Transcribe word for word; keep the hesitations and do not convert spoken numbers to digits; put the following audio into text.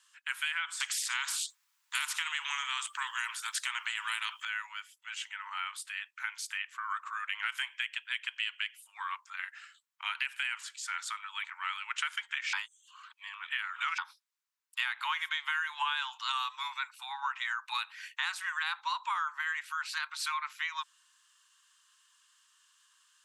if they have success, that's going to be one of those programs that's going to be right up there with Michigan, Ohio State, Penn State for recruiting. I think they could, they could be a big four up there uh, if they have success under Lincoln Riley, which I think they should. Yeah, no doubt. Yeah, going to be very wild uh, moving forward here. But as we wrap up our very first episode of Feel